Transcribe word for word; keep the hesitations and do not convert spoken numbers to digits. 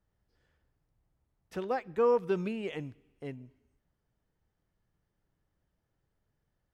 To let go of the me and, and